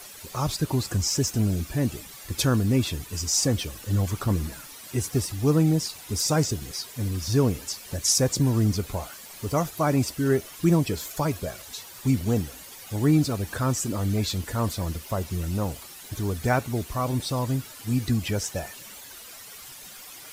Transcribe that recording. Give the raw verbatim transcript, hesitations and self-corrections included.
With obstacles consistently impending, determination is essential in overcoming them. It's this willingness, decisiveness, and resilience that sets Marines apart. With our fighting spirit, we don't just fight battles, we win them. Marines are the constant our nation counts on to fight the unknown. And through adaptable problem solving, we do just that.